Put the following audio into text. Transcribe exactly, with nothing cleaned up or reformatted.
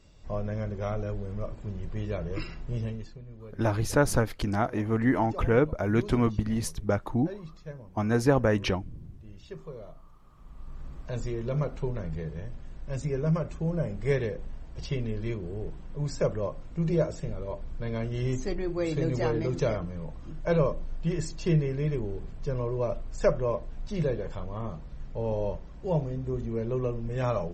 Larissa Savkina évolue en club à l'Automobilist Bakou, en Azerbaïdjan.